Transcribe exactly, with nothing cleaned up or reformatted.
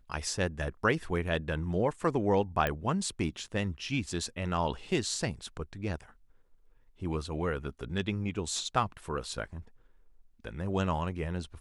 I said that Braithwaite had done more for the world by one speech than Jesus and all his saints put together. He was aware that the knitting needles stopped for a second. Then they went on again as before.